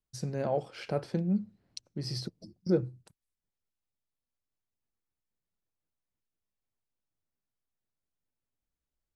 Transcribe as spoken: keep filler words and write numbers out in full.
Sinne auch stattfinden. Wie siehst du das?